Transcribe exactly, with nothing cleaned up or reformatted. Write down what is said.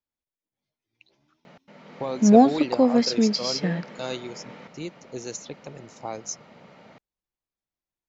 Qualsevol Muzika altra història osemdesят. que hagi sentit és estrictament falsa.